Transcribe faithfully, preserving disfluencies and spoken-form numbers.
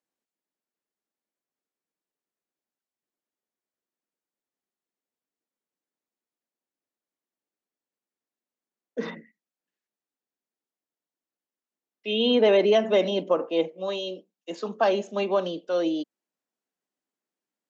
Sí, deberías venir porque es muy es un país muy bonito y